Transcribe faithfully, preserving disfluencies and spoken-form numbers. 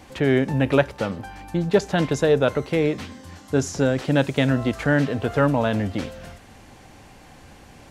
to neglect them. You just tend to say that, okay, this uh, kinetic energy turned into thermal energy.